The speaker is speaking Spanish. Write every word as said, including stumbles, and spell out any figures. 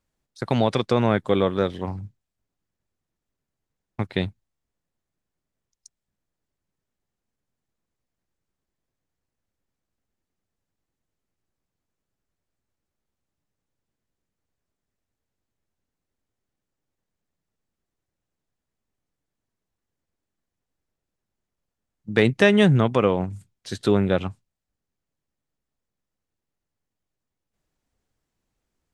O sea, como otro tono de color de rojo. Ok. Veinte años no, pero sí estuvo en guerra.